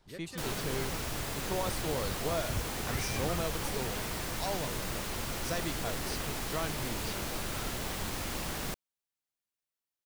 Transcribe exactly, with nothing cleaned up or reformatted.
fifty to two. The try scorers were, and this is all Melbourne scored, Olam, Xavier Coates, Jerome Hughes,